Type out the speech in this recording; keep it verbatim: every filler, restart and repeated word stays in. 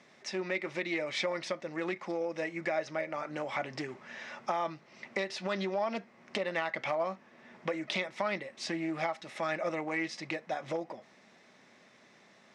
to make a video showing something really cool that you guys might not know how to do. Um, it's when you want to get an acapella, but you can't find it, so you have to find other ways to get that vocal.